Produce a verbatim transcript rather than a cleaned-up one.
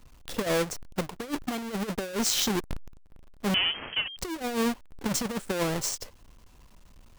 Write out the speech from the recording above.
killed a great many of the bear's sheep and walked away into the forest.